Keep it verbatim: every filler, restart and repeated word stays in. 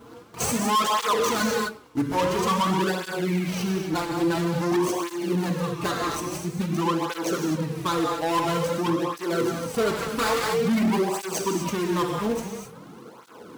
Reported among the sheet ninety-nine bulls in the capacity to one hundred seventy-five organs for the killers, thirty-five resources for the training of youth.